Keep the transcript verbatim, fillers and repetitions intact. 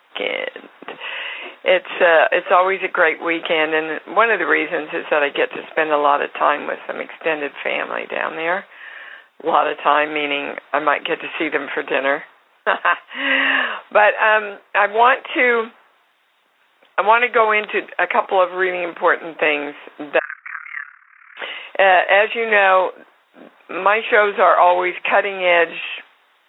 weekend. It's uh, it's always a great weekend, and one of the reasons is that I get to spend a lot of time with some extended family down there. A lot of time, meaning I might get to see them for dinner. But um, I want to I want to go into a couple of really important things that have come in. Uh, as you know, my shows are always cutting edge